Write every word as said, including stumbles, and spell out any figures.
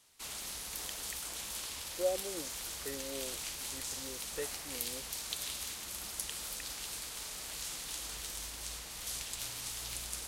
Suamu eu bibliotek ini